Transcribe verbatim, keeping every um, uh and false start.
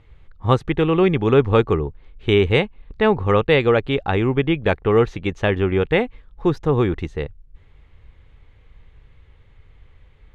হস্পিটেললৈ নিবলৈ ভয় কৰোঁ, সেয়েহে তেওঁ ঘৰতে এগৰাকী আয়ুৰ্বেদিক ডাক্তৰৰ চিকিৎসাৰ জৰিয়তে সুস্থ হৈ উঠিছে।